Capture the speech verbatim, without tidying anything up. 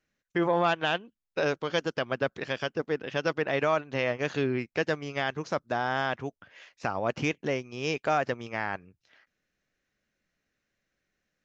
คือประมาณนั้นแต่มันก็จะแต่มันจะเขาจะเป็นเขาจะเป็นไอดอลแทนก็คือก็จะมีงานทุกสัปดาห์ทุกเสาร์อาทิตย์อะไรอย่างนี้ก็จะมีงาน